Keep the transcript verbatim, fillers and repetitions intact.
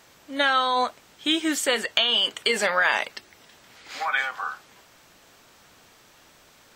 No, he who says ain't isn't right. Whatever.